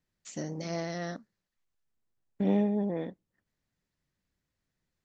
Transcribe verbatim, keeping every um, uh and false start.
すね。うーん。